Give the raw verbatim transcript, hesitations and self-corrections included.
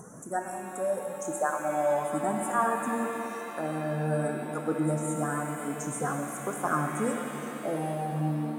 Effettivamente ci siamo fidanzati, eh, dopo diversi anni ci siamo sposati. ehm,